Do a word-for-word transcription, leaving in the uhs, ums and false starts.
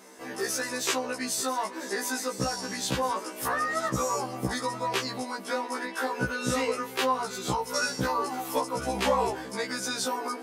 This ain't a song to be sung, this is a block to be spun. Friends go, we gon' go evil and done when it come to the love of the funds. It's all for the dough, fuck up a roll, niggas is home.